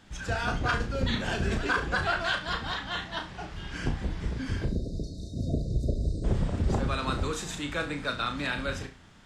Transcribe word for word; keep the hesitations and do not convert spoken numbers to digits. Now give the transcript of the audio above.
పడుతుంది. ఇవాళ మా దోస్తు శ్రీకాంత్ ఇంకా దామ్య యానివర్సరీ.